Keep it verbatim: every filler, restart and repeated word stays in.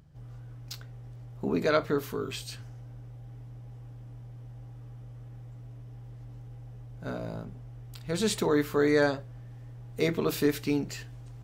Who we got up here first? Uh, here's a story for you. April the fifteenth,